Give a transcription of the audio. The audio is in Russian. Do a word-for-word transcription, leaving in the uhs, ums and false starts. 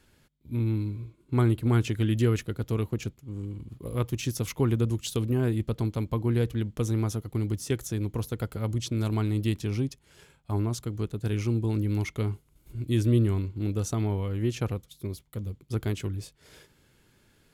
маленький мальчик или девочка, который хочет отучиться в школе до двух часов дня и потом там погулять, либо позаниматься в какой-нибудь секции, ну просто как обычные нормальные дети жить. А у нас как бы этот режим был немножко изменен ну, до самого вечера, то есть у нас когда заканчивались